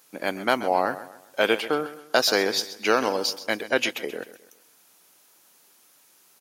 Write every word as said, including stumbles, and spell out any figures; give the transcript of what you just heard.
and memoir, editor, essayist, journalist, and educator.